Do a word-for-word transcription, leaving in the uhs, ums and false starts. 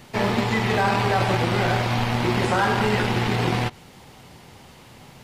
मोदी जी की रात की आपको बोलना है कि किसान की